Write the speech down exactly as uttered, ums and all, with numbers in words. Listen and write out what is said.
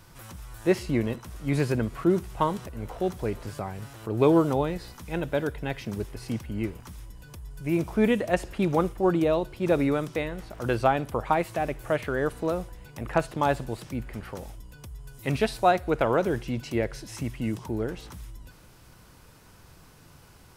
This unit uses an improved pump and cold plate design for lower noise and a better connection with the C P U. The included S P one forty L P W M fans are designed for high static pressure airflow and customizable speed control. And just like with our other G T X C P U coolers,